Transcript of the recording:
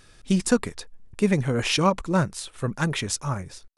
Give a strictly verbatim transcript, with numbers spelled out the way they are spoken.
He took it, giving her a sharp glance from anxious eyes.